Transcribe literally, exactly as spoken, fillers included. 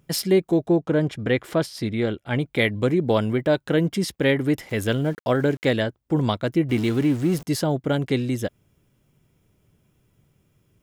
Nestlé cocoa crunch breakfast cereal आनी Cadbury Bournvita crunchy spread with hazelnut order केल्यात पूण म्हाका ती डिलिव्हरी वीस दिसां उपरांत केल्ली जाय.